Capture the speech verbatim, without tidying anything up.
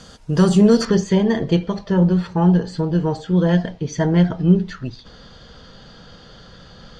Dans une autre scène, des porteurs d'offrandes sont devant Surer et sa mère Mutwi.